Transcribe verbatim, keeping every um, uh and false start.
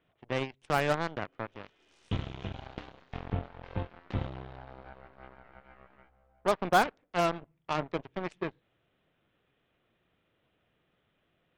Today, try your hand at project. Welcome back. Um, I'm going to finish this